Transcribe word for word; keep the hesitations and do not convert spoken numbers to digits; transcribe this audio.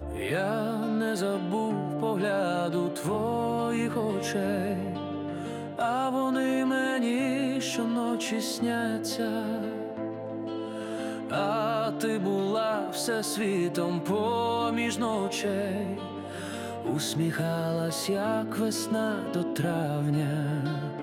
Я не забув погляду твоїх очей, а вони мені щоночі сняться. А ти була всесвітом поміж ночей, усміхалась, як весна до травня.